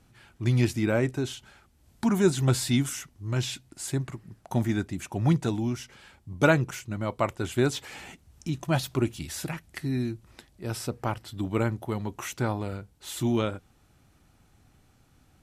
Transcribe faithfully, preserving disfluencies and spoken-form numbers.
Linhas direitas, por vezes massivos, mas sempre convidativos, com muita luz, brancos na maior parte das vezes. E começo por aqui. Será que essa parte do branco é uma costela sua?